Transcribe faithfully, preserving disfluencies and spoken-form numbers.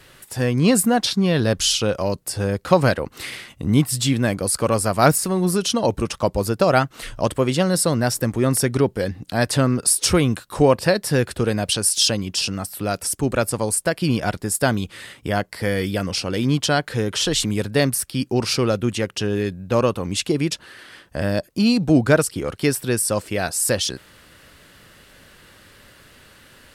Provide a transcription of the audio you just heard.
nieznacznie lepszy od coveru. Nic dziwnego, skoro za warstwę muzyczną, oprócz kompozytora, odpowiedzialne są następujące grupy. Atom String Quartet, który na przestrzeni trzynastu lat współpracował z takimi artystami jak Janusz Olejniczak, Krzesimir Dębski, Urszula Dudziak czy Dorota Miśkiewicz i bułgarskiej orkiestry Sofia Session.